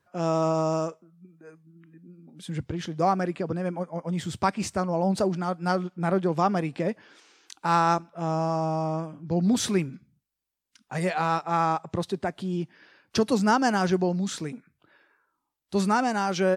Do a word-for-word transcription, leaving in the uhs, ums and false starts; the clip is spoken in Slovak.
uh, myslím, že prišli do Ameriky, alebo neviem, on, oni sú z Pakistanu, ale on sa už na, na, narodil v Amerike a uh, bol muslim. A, je, a, a proste taký, čo to znamená, že bol muslim? To znamená, že